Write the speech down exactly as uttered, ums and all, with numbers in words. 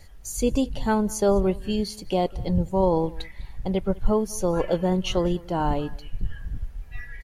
City Council refused to get involved and the proposal eventually died.